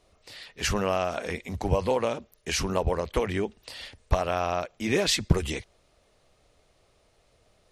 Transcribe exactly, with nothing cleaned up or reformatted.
Es una incubadora, es un laboratorio para ideas y proyectos.